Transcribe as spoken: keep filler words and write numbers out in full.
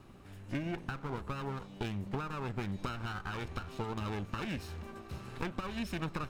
y ha colocado en clara desventaja a esta zona del país. El país y nuestras